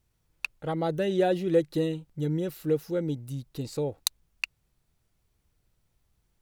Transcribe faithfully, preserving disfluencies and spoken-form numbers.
Ramadan yaju lɛ kɛ̃, nyamia fulafua mɛdi kɛ̃ sɔɔ.